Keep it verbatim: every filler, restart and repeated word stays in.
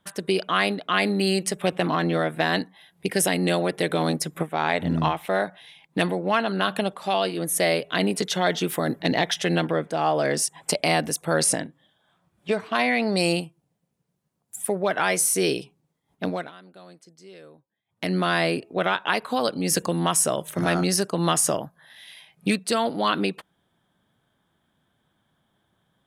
to be, I, I need to put them on your event because I know what they're going to provide and mm. offer. Number one, I'm not going to call you and say, I need to charge you for an, an extra number of dollars to add this person. You're hiring me for what I see and what I'm going to do. And my, what I, I call it musical muscle, for my uh-huh. musical muscle. You don't want me